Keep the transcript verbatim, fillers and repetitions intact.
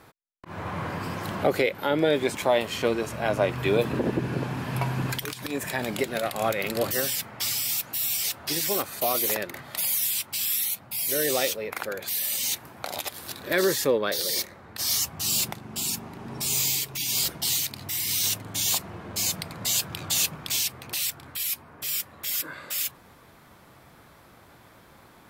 Okay, I'm going to just try and show this as I do it, which means kind of getting at an odd angle here. You just want to fog it in very lightly at first, ever so lightly.